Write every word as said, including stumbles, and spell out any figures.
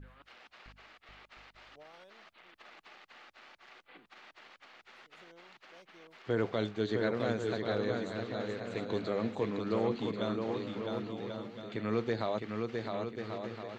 Pero cuando llegaron a esta caverna, se encontraron con un lobo gigante que no los dejaba, que no los dejaba, los dejaba, dejaba.